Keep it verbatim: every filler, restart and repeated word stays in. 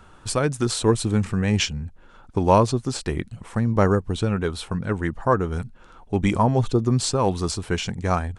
Besides this source of information, the laws of the state, framed by representatives from every part of it, will be almost of themselves a sufficient guide.